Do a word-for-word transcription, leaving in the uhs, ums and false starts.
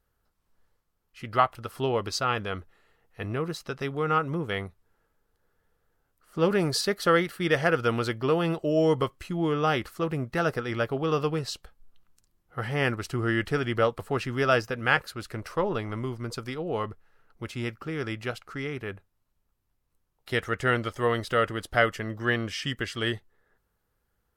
She dropped to the floor beside them, and noticed that they were not moving. Floating six or eight feet ahead of them was a glowing orb of pure light, floating delicately like a will-o'-the-wisp. Her hand was to her utility belt before she realized that Max was controlling the movements of the orb, which he had clearly just created. Kit returned the throwing star to its pouch and grinned sheepishly.